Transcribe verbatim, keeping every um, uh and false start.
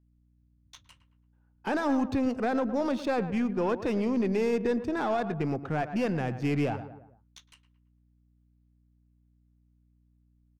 Ana hutun ranar goma sha biyu ga watan Yuni ne don tunawa da demokradiyyar Najeriya.